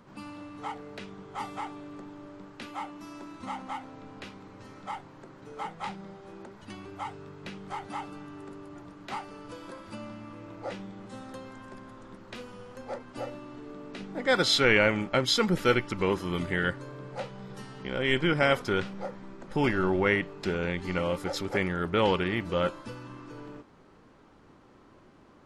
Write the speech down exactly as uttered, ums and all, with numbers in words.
I gotta say, I'm I'm sympathetic to both of them here. You know, you do have to pull your weight, uh, you know, if it's within your ability, but